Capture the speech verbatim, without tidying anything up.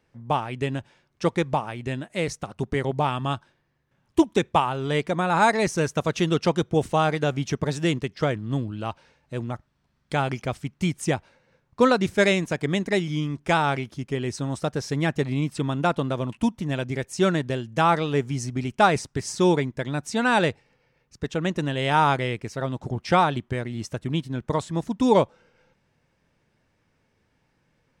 Biden, ciò che Biden è stato per Obama. Tutte palle, Kamala Harris sta facendo ciò che può fare da vicepresidente, cioè nulla, è una carica fittizia, con la differenza che mentre gli incarichi che le sono stati assegnati all'inizio mandato andavano tutti nella direzione del darle visibilità e spessore internazionale, specialmente nelle aree che saranno cruciali per gli Stati Uniti nel prossimo futuro,